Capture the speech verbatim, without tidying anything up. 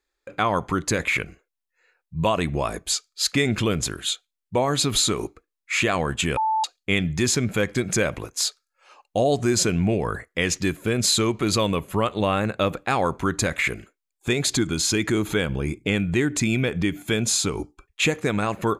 Our protection. Body wipes, skin cleansers, bars of soap, shower gels, and disinfectant tablets. All this and more as Defense Soap is on the front line of our protection. Thanks to the Seiko family and their team at Defense Soap. Check them out for